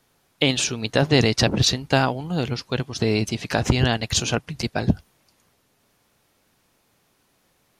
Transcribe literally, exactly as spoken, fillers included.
En su mitad derecha presenta uno de los cuerpos de edificación anexos al principal.